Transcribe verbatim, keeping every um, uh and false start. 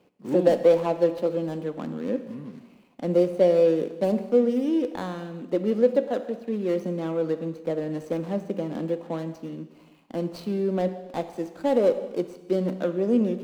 so mm. that they have their children under one roof. Mm. And they say, thankfully, um, that we've lived apart for three years and now we're living together in the same house again under quarantine. And to my ex's credit, it's been a really neutral